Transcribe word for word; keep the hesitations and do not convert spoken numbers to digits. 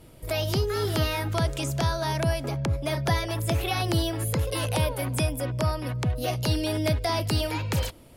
Таяние, фотки с полароида на память сохраним. И этот день запомни, я именно таким.